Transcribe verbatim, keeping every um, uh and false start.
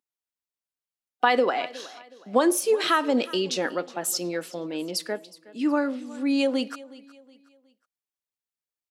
By the way, once you have an agent requesting your full manuscript, you are really